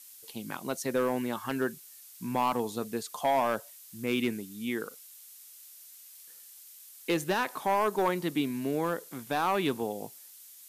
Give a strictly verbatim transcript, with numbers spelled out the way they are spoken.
came out. And let's say there are only one hundred models of this car made in the year. Is that car going to be more valuable